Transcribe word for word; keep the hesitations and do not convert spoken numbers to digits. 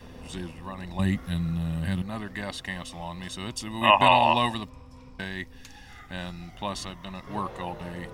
He was running late and uh, had another guest cancel on me, so it's we've uh-huh. been all over the day, and plus I've been at work all day.